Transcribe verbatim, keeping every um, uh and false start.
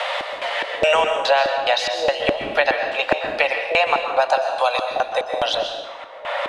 No ens ha de llum per explicar per què hem arribat a l'actual estat de coses.